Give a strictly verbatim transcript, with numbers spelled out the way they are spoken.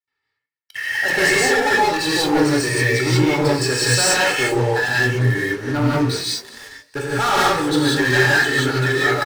This organization wanted to set for and remove numbers. The power was to